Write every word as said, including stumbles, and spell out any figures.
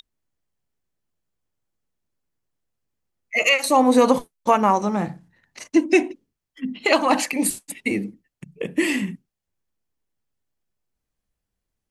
É, é só o Museu do Ronaldo, não é? É o mais conhecido.